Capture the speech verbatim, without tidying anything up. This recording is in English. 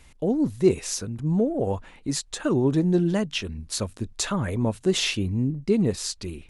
All this and more is told in the legends of the time of the Qin dynasty.